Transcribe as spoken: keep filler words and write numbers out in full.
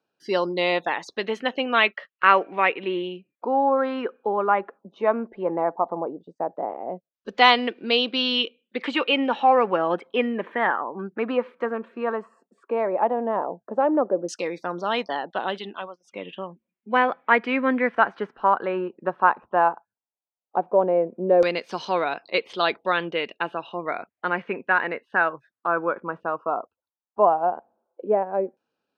feel nervous, but there's nothing like outrightly gory or like jumpy in there apart from what you've just said there. But then maybe because you're in the horror world in the film, maybe it doesn't feel as scary. I don't know, because I'm not good with scary films either, but I didn't I wasn't scared at all. Well, I do wonder if that's just partly the fact that I've gone in knowing it's a horror. It's like branded as a horror, and I think that in itself I worked myself up. But yeah, I